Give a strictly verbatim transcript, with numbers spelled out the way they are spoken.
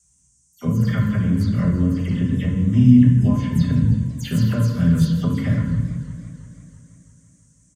Both companies are located in Meade, Washington, just outside of Spokane.